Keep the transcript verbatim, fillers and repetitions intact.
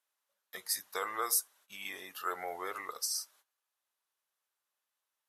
excitarlas y removerlas.